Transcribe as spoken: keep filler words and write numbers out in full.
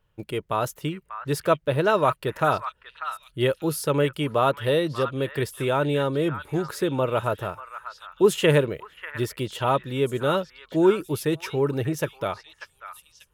उनके पास थी, जिसका पहला वाक्य था, यह उस समय की बात है, जब मैं क्रिस्तियानिया में भूख से मर रहा था, उस शहर में, जिसकी छाप लिए बिना, कोई उसे छोड़ नहीं सकता।